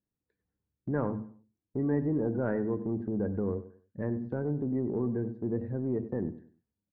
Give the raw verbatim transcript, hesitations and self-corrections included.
Now, imagine a guy walking through the door and starting to give orders with a heavy accent.